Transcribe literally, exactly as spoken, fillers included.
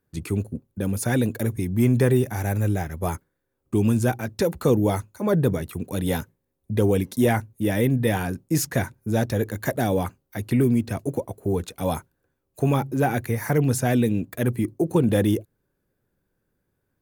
jikinku da misalin ƙarfe biyun dare a ranar Laraba, domin za a tafka ruwa kamar da bakin ƙwarya da walƙiya yayin da iska za ta riƙa kaɗawa a kilomita uku a kowace awa, kuma za a kai har misalin ƙarfe ukun dare